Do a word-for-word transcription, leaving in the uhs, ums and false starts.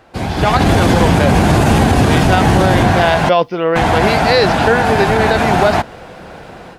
shocked me a little bit. He's not wearing that belt to the ring, but he is currently the new A E W West